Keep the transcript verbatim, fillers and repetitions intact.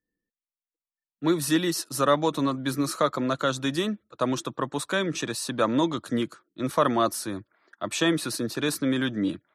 Мы взялись за работу над бизнес-хаком на каждый день, потому что пропускаем через себя много книг, информации, общаемся с интересными людьми